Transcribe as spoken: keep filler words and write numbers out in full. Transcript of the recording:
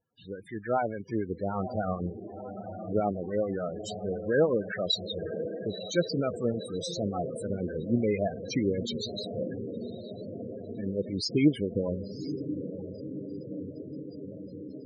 So if you're driving through the downtown, around the rail yards, the railroad trusses are there's just enough room for a semi to fit under. You may have two inches. And what these thieves were doing